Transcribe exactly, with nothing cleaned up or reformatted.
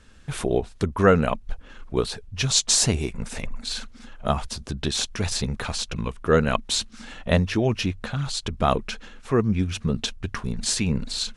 Therefore, the grown-up was just saying things, after the distressing custom of grown-ups, and Georgie cast about for amusement between scenes.